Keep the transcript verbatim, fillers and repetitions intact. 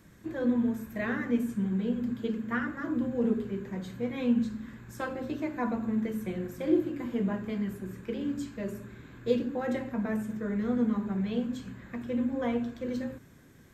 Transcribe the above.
Tentando mostrar nesse momento que ele tá maduro, que ele tá diferente. Só que o que que acaba acontecendo? Se ele fica rebatendo essas críticas, ele pode acabar se tornando novamente aquele moleque que ele já